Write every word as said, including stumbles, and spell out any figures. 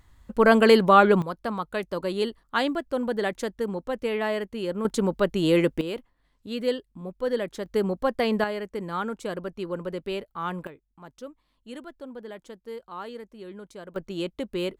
புறங்களில் வாழும் மொத்த மக்கள் தொகையில் ஐம்பத்தொன்பது லட்சத்து முப்பத்தேழாயிரத்து எரநூற்று முப்பத்தி ஏழு பேர், இதில் முப்பது லட்சத்து முப்பத்தைந்தாயிரத்து நானூற்று அறுபத்தி ஒன்பது பேர் ஆண்கள் மற்றும் இருபத்தொன்பது லட்சத்து ஆயிரத்து எழுநூற்று அறுபத்தி எட்டு பேர்